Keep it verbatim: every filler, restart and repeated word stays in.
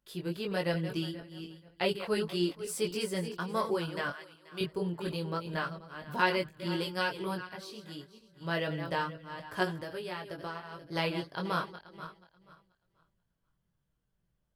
ꯈꯤꯕꯒꯤ ꯃꯔꯝꯗꯤ ꯑꯩꯈꯣꯏꯒꯤ ꯁꯤꯇꯤꯖꯟ ꯑꯃ ꯑꯣꯏꯅ ꯃꯤꯄꯨꯝ ꯈꯨꯗꯤꯡꯃꯛꯅ ꯚꯥꯔꯠꯀꯤ ꯂꯩꯉꯥꯛꯂꯣꯟ ꯑꯁꯤꯒꯤ ꯃꯔꯝꯗ ꯈꯪꯗꯕ ꯌꯥꯗꯕ ꯂꯥꯏꯔꯤꯛ ꯑꯃ